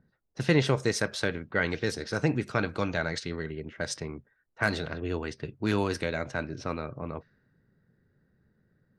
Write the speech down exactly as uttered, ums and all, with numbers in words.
to finish off this episode of Growing a Business, I think we've kind of gone down actually a really interesting tangent, as we always do. We always go down tangents on our on our